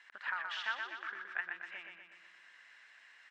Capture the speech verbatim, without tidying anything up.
But how shall we prove anything?